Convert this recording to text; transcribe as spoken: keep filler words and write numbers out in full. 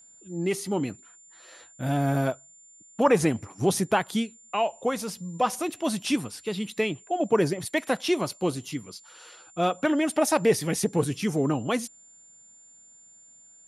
nesse momento. Uh, por exemplo, vou citar aqui coisas bastante positivas que a gente tem, como, por exemplo, expectativas positivas, uh, pelo menos para saber se vai ser positivo ou não, mas